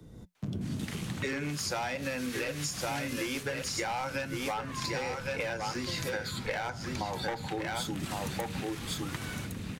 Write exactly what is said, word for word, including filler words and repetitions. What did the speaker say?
In seinen letzten Lebensjahren wandte er sich verstärkt Marokko zu.